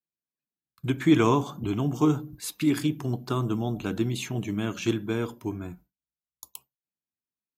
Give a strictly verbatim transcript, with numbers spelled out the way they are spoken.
Depuis lors, de nombreux spiripontains demandent la démission du maire Gilbert Baumet.